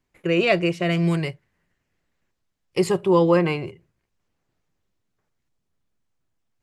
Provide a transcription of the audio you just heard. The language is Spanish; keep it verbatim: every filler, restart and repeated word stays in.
creía que ella era inmune. Eso estuvo bueno y